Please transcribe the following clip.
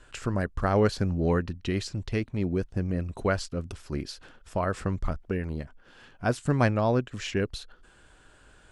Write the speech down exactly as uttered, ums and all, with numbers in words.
For my prowess in war did Jason take me with him in quest of the fleece, far from Pathbernia. As for my knowledge of ships,